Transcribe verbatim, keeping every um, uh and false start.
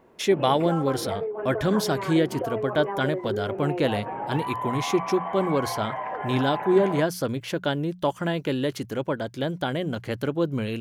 बावन वर्सा 'अठम साखी' ह्या चित्रपटांत ताणें पदार्पण केलें आनी एकुणीसशें च्योपन वर्सा 'नीलाकुयिल' ह्या समिक्षकांनी तोखणाय केल्ल्या चित्रपटांतल्यान ताणें नखेत्रपद मेळयलें.